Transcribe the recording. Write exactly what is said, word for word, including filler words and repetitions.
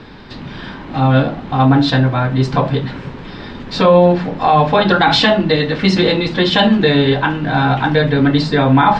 uh, uh, mention about this topic. So uh, for introduction, the, the fishery administration, the un, uh, under the Ministry of Mouth,